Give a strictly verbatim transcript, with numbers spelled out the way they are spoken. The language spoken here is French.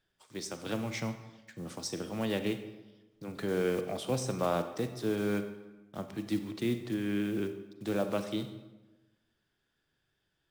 Je trouvais ça vraiment chiant. Je me forçais vraiment à y aller. Donc heu, en soi, ça m'a peut-être, heu, un peu dégoûté de de la batterie.